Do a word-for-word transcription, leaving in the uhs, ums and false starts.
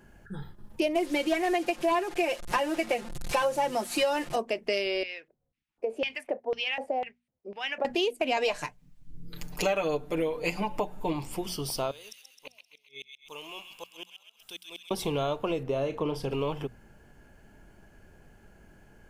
tienes medianamente claro que algo que te causa emoción o que te que sientes que pudiera ser bueno para ti sería viajar. Claro, pero es un poco confuso, ¿sabes? Por un momento estoy muy emocionado con la idea de conocer nuevos lugares.